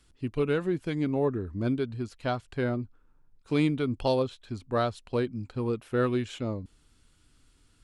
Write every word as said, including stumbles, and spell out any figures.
He put everything in order, mended his caftan, cleaned and polished his brass plate until it fairly shone.